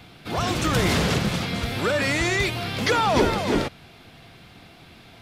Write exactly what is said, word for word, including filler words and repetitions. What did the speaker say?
Round three. Ready, go!